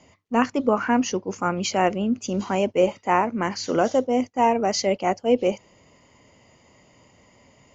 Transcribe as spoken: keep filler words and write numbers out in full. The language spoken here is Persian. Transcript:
وقتی با هم شکوفا میشویم تیم‌های بهتر، محصولات بهتر و شرکت‌های بهتر